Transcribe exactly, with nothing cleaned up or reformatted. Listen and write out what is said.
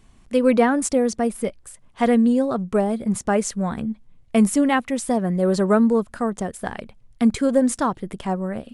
They were downstairs by six, had a meal of bread and spiced wine, and soon after seven there was a rumble of carts outside, and two of them stopped at the cabaret.